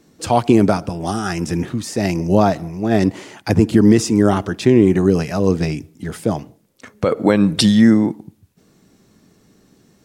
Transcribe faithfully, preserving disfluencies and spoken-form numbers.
talking about the lines and who's saying what and when, I think you're missing your opportunity to really elevate your film. But when do you